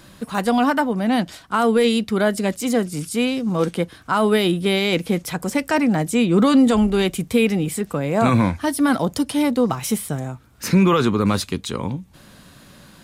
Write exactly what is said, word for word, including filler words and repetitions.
과정을 하다 보면은 아, 왜 이 도라지가 찢어지지? 뭐 이렇게 아, 왜 이게 이렇게 자꾸 색깔이 나지? 이런 정도의 디테일은 있을 거예요. 어허. 하지만 어떻게 해도 맛있어요. 생도라지보다 맛있겠죠.